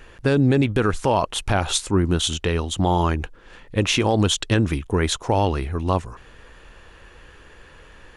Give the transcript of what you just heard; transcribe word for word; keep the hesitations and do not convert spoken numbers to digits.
Then many bitter thoughts passed through Missus Dale's mind, and she almost envied Grace Crawley, her lover.